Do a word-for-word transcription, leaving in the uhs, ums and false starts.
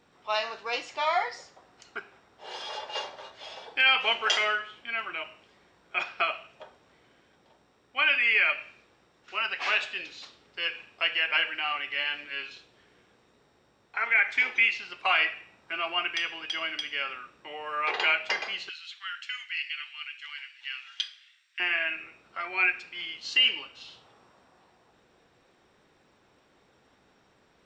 Playing with race cars? Yeah, bumper cars. You never know. Uh, one of the uh, one of the questions that I get every now and again is, I've got two pieces of pipe and I want to be able to join them together, or I've got two pieces of square tubing and I want to join them together, and I want it to be seamless.